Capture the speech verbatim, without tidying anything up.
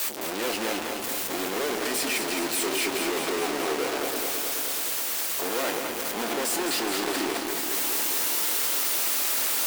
Нежный январь тысяча девятьсот четвёртого года. Вань, ну послушай же ты.